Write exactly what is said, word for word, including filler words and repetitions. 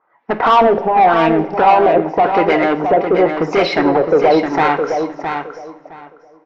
Upon retiring, Dahl accepted an executive position with the White Sox.